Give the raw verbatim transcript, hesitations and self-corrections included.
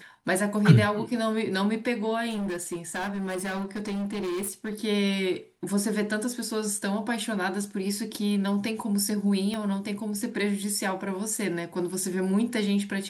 Mas a corrida é algo que não me, não me pegou ainda, assim, sabe? Mas é algo que eu tenho interesse, porque você vê tantas pessoas tão apaixonadas por isso que não tem como ser ruim ou não tem como ser prejudicial pra você, né? Quando você vê muita gente praticando.